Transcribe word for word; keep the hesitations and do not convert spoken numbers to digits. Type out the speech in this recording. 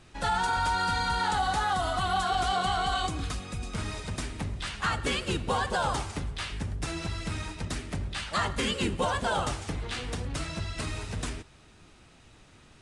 Ating iboto! Ating iboto!